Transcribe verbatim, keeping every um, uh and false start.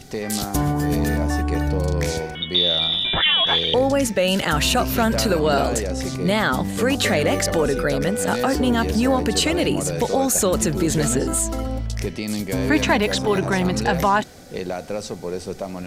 Always been our shopfront to the world. Now, free trade export agreements are opening up new opportunities for all sorts of businesses. Free trade export agreements are vital.